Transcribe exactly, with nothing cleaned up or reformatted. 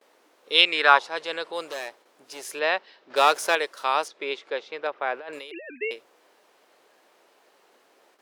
एह् निराशाजनक होंदा ऐ जिसलै गाह्क साढ़े खास पेशकशें दा फायदा नेईं लैंदे।